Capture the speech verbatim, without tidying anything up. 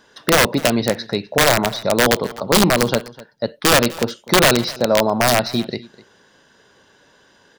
peopidamiseks kõik olemas ja loodud ka võimalused, et tulevikus külalistele oma maja siidrit